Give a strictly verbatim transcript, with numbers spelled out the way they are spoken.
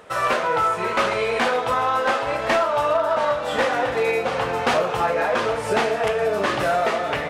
I'll hide myself, darling.